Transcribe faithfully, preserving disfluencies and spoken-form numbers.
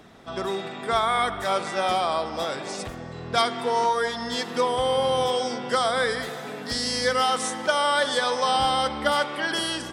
Вдруг оказалась такой недолгой и растаяла, как лист.